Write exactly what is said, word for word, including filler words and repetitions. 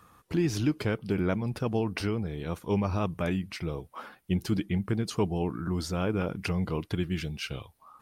Please look up The Lamentable Journey of Omaha Baijloo into the impenetrable Lusida Jungle television show.